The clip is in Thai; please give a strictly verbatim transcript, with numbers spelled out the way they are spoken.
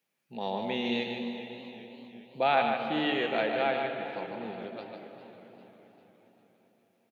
หมอมีบ้านที่รายได้ไม่ถึงสองหมื่นหรือเปล่า